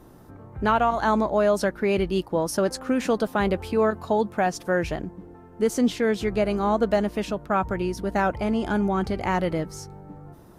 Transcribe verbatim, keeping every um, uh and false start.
Not all Alma oils are created equal, so it's crucial to find a pure, cold-pressed version. This ensures you're getting all the beneficial properties without any unwanted additives.